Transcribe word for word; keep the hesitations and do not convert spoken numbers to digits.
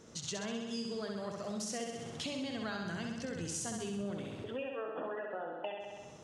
Giant Eagle in North Olmsted came in around nine thirty Sunday morning. We have a report of an